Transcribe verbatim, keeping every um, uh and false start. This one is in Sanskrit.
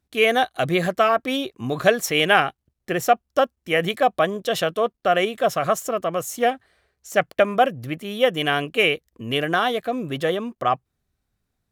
चाणक्येन अभिहतापि मुघल्सेना त्रिसप्तत्यधिकपञ्चशतोत्तरैकसहस्रतमस्य सेप्टेम्बर् द्वितीयदिनाङ्के निर्णायकं विजयं प्राप्नुवन्तीति।